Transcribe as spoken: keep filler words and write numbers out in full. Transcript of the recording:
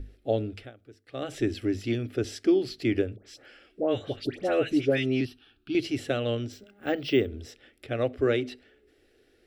On-campus classes resume for school students, while hospitality venues, beauty salons and gyms can operate